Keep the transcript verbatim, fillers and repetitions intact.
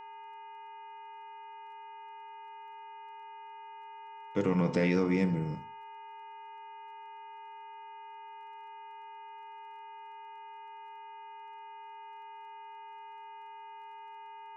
Pero no te ha ido bien, ¿verdad?